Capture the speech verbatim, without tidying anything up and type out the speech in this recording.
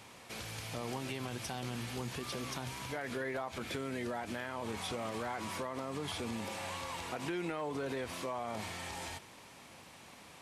uh, one game at a time and one pitch at a time. We've got a great opportunity right now that's uh, right in front of us, and I do know that if uh,